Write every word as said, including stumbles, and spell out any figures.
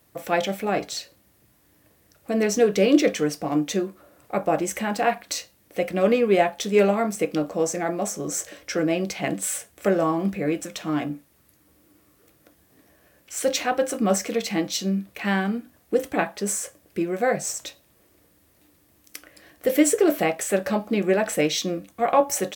fight or flight. When there's no danger to respond to, our bodies can't act. They can only react to the alarm signal, causing our muscles to remain tense for long periods of time. Such habits of muscular tension can, with practice, be reversed. The physical effects that accompany relaxation are opposite